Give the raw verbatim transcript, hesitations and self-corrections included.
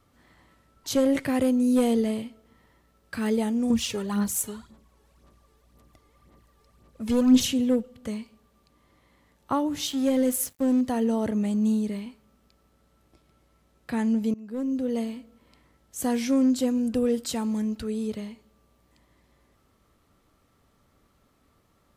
Cel care în ele calea nu și-o lasă. Vin și lupte, au și ele sfânta lor menire, ca învingându-le să ajungem dulcea mântuire.